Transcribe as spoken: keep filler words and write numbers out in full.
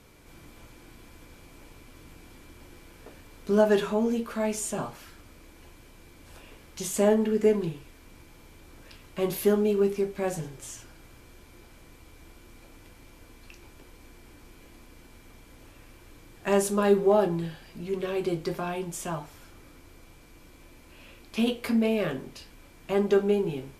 Beloved Holy Christ Self, descend within me and fill me with your presence. As my one united divine self, take command and dominion